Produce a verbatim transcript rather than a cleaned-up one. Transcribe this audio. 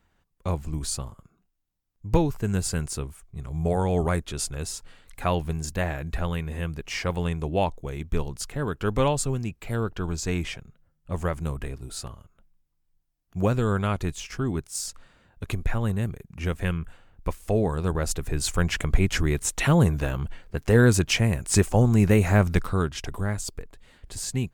of Lausanne, both in the sense of, you know, moral righteousness, Calvin's dad telling him that shoveling the walkway builds character, but also in the characterization of Regnault de Lausanne. Whether or not it's true, it's a compelling image of him before the rest of his French compatriots, telling them that there is a chance, if only they have the courage to grasp it, to sneak